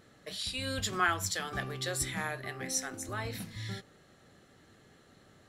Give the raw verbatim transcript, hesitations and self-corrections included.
a huge milestone that we just had in my son's life.